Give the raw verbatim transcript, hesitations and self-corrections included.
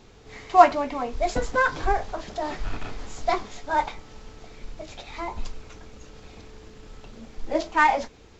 Toy, toy, toy. This is not part of the steps, but this cat. This cat is